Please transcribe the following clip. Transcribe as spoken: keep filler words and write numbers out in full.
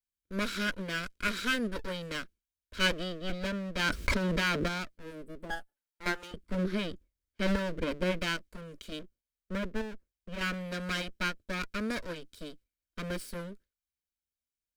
ꯃꯍꯥꯛꯅ ꯑꯍꯥꯟꯕ ꯑꯣꯏꯅ ꯐꯥꯒꯤꯒꯤ ꯂꯝꯗ ꯈꯧꯗꯥꯕ ꯑꯣꯏꯔꯤꯕ ꯃꯃꯤ ꯀꯨꯝꯍꯩ ꯍꯦꯂꯣ ꯕ꯭ꯔꯗꯔꯗ ꯀꯨꯝꯈꯤ, ꯃꯗꯨ ꯌꯥꯝꯅ ꯃꯥꯏ ꯄꯥꯛꯄ ꯑꯃ ꯑꯣꯏꯈꯤ ꯑꯃꯁꯨꯡ